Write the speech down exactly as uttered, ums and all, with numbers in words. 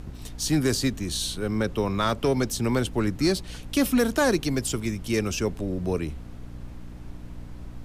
σύνδεσή της με το ΝΑΤΟ, με τις Ηνωμένες Πολιτείες και φλερτάρει και με τη Σοβιετική Ένωση όπου μπορεί.